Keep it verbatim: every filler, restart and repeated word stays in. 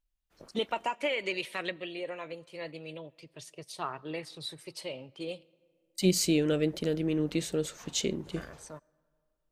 Le patate devi farle bollire una ventina di minuti per schiacciarle, sono sufficienti? Sì, sì, una ventina di minuti sono sufficienti. Ah, insomma.